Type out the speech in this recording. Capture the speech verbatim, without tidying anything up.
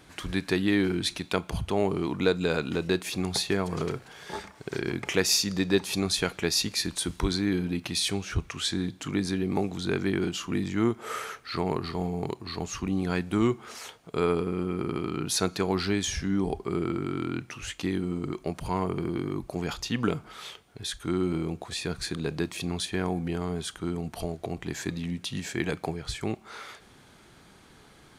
tout détailler euh, ce qui est important euh, au-delà de la, de la dette financière euh, euh, classique, des dettes financières classiques, c'est de se poser euh, des questions sur tous, ces, tous les éléments que vous avez euh, sous les yeux. J'en, j'en, j'en soulignerai deux. Euh, s'interroger sur euh, tout ce qui est euh, emprunt euh, convertible. Est-ce qu'on considère que c'est de la dette financière ou bien est-ce qu'on prend en compte l'effet dilutif et la conversion ?